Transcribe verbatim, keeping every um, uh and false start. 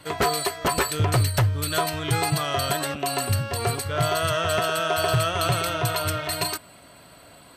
పట్టుకో దుర్గుణములు మానిందుగా